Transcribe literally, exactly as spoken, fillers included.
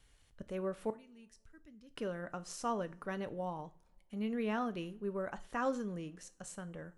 but they were forty leagues perpendicular of solid granite wall, and in reality we were a thousand leagues asunder.